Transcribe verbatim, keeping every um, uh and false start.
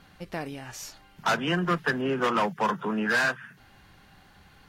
Habiendo tenido la oportunidad